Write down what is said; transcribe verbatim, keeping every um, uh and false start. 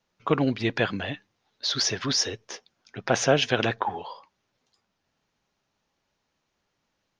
Le colombier permet, sous ses voussettes, le passage vers la cour.